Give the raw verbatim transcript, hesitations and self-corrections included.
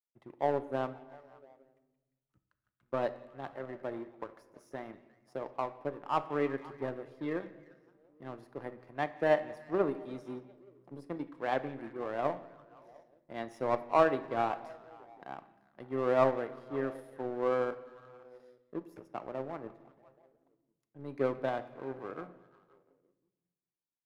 do all of them, but not everybody works the same. So I'll put an operator together here, and I'll just go ahead and connect that, and it's really easy. I'm just going to be grabbing the U R L, and so I've already got um, a U R L right here for, oops, that's not what I wanted. Let me go back over